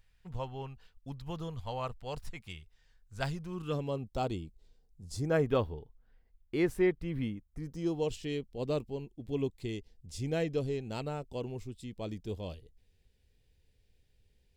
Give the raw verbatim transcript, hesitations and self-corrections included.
ভবন উদ্বোধন হওয়ার পর থেকে জাহিদুর রহমান তারিক, ঝিনাইদহ। এস এ টিভি তৃতীয় বর্ষে পদার্পণ উপলক্ষে ঝিনাইদহে নানা কর্মসূচি পালিত হয়।